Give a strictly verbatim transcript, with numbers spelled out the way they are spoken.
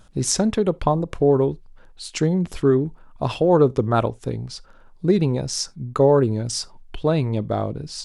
He centered upon the portal, streamed through a horde of the metal things, leading us, guarding us, playing about us.